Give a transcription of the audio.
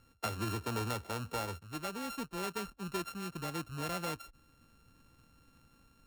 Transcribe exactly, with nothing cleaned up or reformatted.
Až bych řekl možná kompar. Vybavuje si poetech útočník David Moravec.